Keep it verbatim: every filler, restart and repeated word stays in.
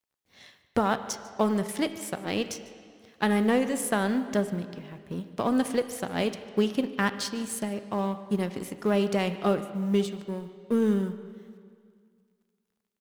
But on the flip side, and I know the sun does make you happy, but on the flip side, we can actually say, oh, you know, if it's a grey day, oh, it's miserable. Mm.